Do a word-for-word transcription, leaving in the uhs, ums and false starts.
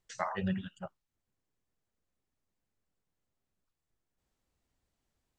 法律的这个条